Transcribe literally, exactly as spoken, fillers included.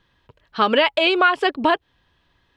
हमरा एहि मासक भत्